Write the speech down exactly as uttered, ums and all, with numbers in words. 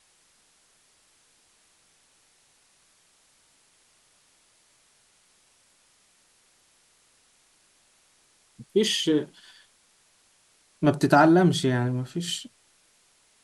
مفيش، ما بتتعلمش يعني، مفيش.